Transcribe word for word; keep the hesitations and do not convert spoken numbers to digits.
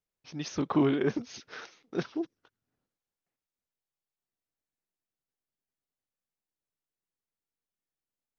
nicht so cool ist.